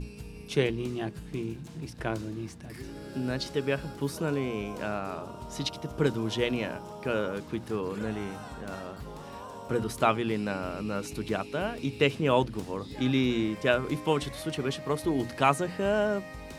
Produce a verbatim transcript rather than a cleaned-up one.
чели някакви изказвания и статии. Значи те бяха пуснали а, всичките предложения, къ, които нали, а, предоставили на, на студията и техния отговор. Или тя и в повечето случаи беше просто отказаха